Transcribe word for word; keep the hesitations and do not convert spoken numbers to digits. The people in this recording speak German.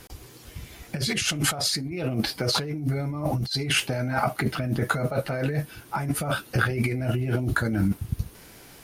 Es ist schon faszinierend, dass Regenwürmer und Seesterne abgetrennte Körperteile einfach regenerieren können.